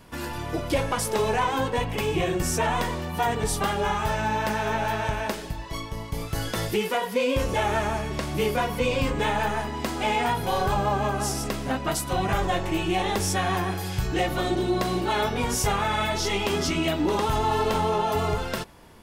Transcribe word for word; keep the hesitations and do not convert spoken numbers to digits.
O que a Pastoral da Criança vai nos falar? Viva a vida, viva a vida, é a voz da Pastoral da Criança, levando uma mensagem de amor.